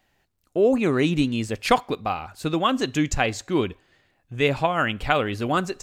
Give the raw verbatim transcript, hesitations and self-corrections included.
all you're eating is a chocolate bar. So the ones that do taste good, they're higher in calories. The ones that